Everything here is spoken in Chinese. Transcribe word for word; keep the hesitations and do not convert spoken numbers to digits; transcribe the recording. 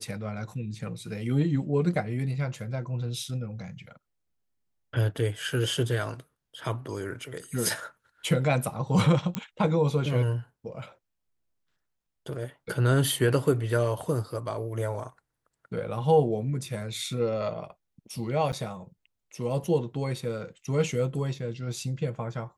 前端来控制嵌入式的，有有我的感觉有点像全站工程师那种感觉。呃，对，是是这样的，差不多就是这个意思。全干杂活。他跟我说全干嗯，活。对，可能学的会比较混合吧，物联网。对，然后我目前是主要想主要做的多一些，主要学的多一些就是芯片方向